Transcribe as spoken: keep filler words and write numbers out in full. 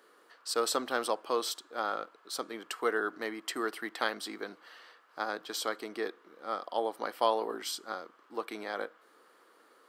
So sometimes I'll post uh, something to Twitter maybe two or three times even, uh, just so I can get uh, all of my followers uh, looking at it.